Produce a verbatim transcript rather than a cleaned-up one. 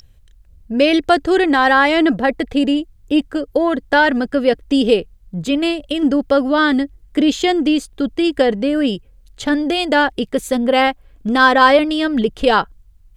मेलपथुर नारायण भट्टथिरी इक होर धार्मक व्यक्ति हे जि'नें हिंदू भगवान कृश्ण दी स्तुति करदे होई छंदें दा इक संग्रैह् नारायणियम लिखेआ।